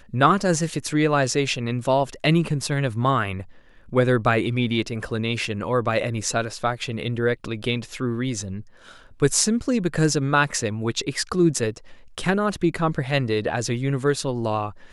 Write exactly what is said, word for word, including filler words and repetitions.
not as if its realization involved any concern of mine, whether by immediate inclination or by any satisfaction indirectly gained through reason, but simply because a maxim which excludes it cannot be comprehended as a universal law